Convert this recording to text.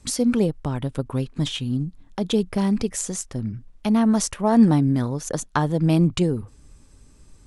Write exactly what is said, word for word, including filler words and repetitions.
simply a part of a great machine, a gigantic system, and I must run my mills as other men do.